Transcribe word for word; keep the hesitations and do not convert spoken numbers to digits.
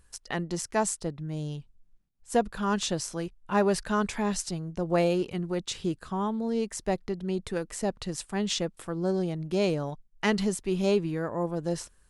and disgusted me. Subconsciously, I was contrasting the way in which he calmly expected me to accept his friendship for Lillian Gale and his behavior over this